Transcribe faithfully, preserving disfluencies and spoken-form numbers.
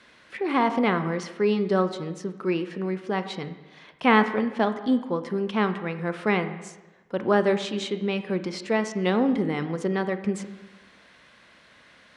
For half an hour's free indulgence of grief and reflection, Catherine felt equal to encountering her friends, but whether she should make her distress known to them was another consideration.